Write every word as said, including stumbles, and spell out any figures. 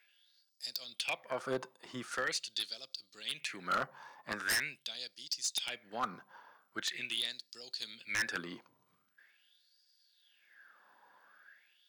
And on top of it, he first developed a brain tumor and then diabetes type one, which in the end broke him mentally.